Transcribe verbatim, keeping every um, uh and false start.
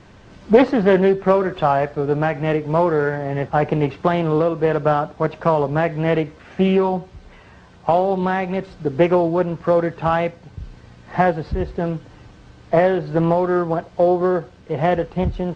This is a new prototype of the magnetic motor, and if I can explain a little bit about what you call a magnetic field. All magnets, the big old wooden prototype, has a system. As the motor went over, it had a tension